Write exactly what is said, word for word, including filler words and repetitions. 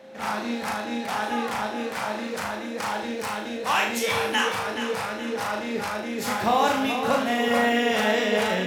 Ali, Ali, Ali, Ali, Ali, Ali, Ali, Ali, Ali, Ali, Ali, Ali, Ali, Ali, Ali, Ali,